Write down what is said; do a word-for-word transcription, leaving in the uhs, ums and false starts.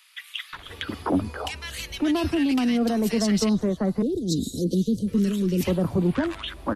Punto. ¿Qué margen de maniobra le queda entonces a ese el Consejo General del Poder Judicial?